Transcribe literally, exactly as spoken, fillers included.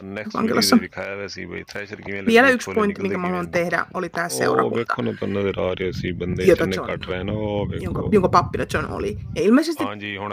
vankilassa. Vielä yksi pointti, minkä mä haluan tehdä, oli tämä seurakunta, jota John, jonka, jonka pappina John oli. Ja ilmeisesti